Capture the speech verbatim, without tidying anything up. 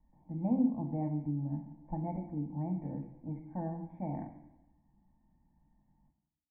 The name of their Redeemer, phonetically rendered, is Kerm Cher.